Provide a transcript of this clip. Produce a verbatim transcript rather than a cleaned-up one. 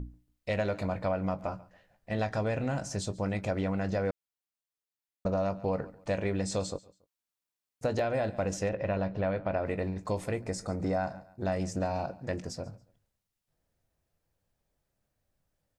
Era lo que marcaba el mapa. En la caverna se supone que había una llave guardada por terribles osos. Esta llave, al parecer, era la clave para abrir el cofre que escondía la isla del tesoro.